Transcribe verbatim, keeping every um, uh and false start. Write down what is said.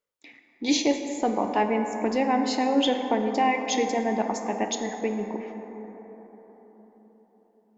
Dziś jest sobota, więc spodziewam się, że w poniedziałek przyjdziemy do ostatecznych wyników.